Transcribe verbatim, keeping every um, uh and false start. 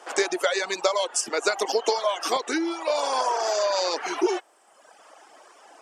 دفاعية من دالوت، ما زالت الخطورة خطيرة.